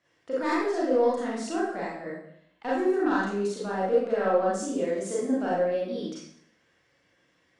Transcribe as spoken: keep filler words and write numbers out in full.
The crackers are the old-time store cracker. Every Vermonter used to buy a big barrel once a year to sit in the buttery and eat.